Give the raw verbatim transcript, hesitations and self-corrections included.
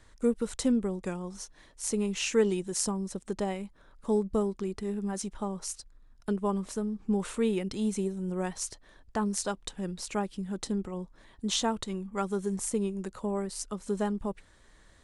group of timbrel girls, singing shrilly the songs of the day, called boldly to him as he passed, and one of them, more free and easy than the rest, danced up to him, striking her timbrel, and shouting rather than singing the chorus of the then popular